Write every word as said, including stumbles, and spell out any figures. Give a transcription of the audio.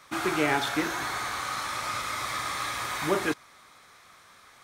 the gasket. What the